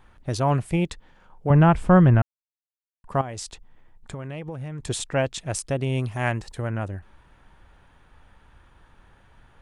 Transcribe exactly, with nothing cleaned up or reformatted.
His own feet were not firm enough for Christ to enable him to stretch a steadying hand to another.